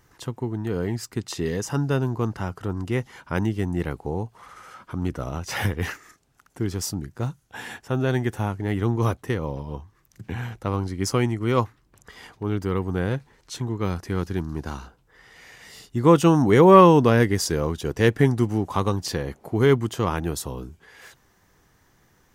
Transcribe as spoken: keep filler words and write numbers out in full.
첫 곡은요, 여행 스케치에 산다는 건 다 그런 게 아니겠니라고 합니다. 잘 들으셨습니까? 산다는 게 다 그냥 이런 것 같아요. 다방지기 서인이고요. 오늘도 여러분의 친구가 되어드립니다. 이거 좀 외워놔야겠어요. 그죠? 대팽두부 과광책, 고해부처 안효선.